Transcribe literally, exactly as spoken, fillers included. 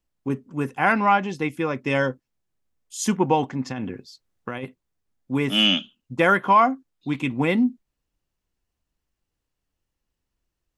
With with Aaron Rodgers, they feel like they're Super Bowl contenders, right? With mm. Derek Carr, we could win.